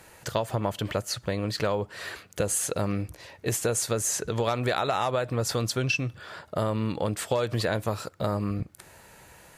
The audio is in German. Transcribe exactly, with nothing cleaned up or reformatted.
drauf haben, auf den Platz zu bringen. Und ich glaube, das ähm, ist das, was woran wir alle arbeiten, was wir uns wünschen. Ähm, und freut mich einfach, ähm,